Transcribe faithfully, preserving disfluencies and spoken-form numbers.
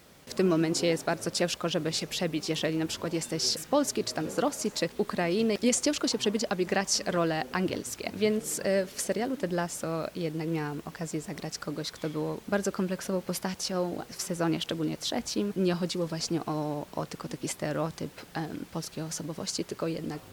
W tym momencie jest bardzo ciężko, żeby się przebić, jeżeli na przykład jesteś z Polski, czy tam z Rosji, czy Ukrainy. Jest ciężko się przebić, aby grać role angielskie. Więc w serialu Ted Lasso jednak miałam okazję zagrać kogoś, kto był bardzo kompleksową postacią w sezonie, szczególnie trzecim. Nie chodziło właśnie o, o tylko taki stereotyp um, polskiej osobowości, tylko jednak